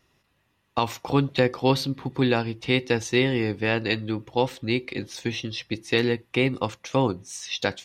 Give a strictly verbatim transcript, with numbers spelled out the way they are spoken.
Aufgrund der großen Popularität der Serie werden in Dubrovnik inzwischen spezielle "Game of Thrones" stattfinden.